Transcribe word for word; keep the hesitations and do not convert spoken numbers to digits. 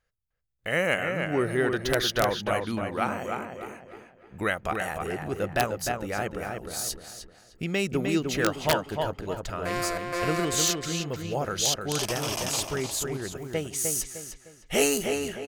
And we're here to test out my new ride, Grandpa added with a bounce at the eyebrows. He made the wheelchair honk a couple of times, and a little stream of water squirted out and sprayed Sawyer in the face. Hey, hey,